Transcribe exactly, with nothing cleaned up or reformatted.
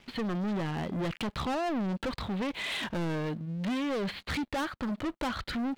c'est maintenant il y a, il y a quatre ans, où on peut retrouver euh, des street art un peu partout.